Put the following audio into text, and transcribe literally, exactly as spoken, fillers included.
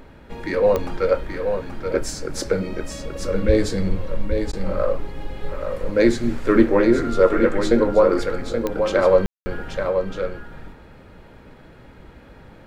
beyond, uh, beyond. Uh, it's it's been it's it's an amazing, amazing, uh, uh, amazing thirty-four years. Every every single one has been a challenge, and challenge, and.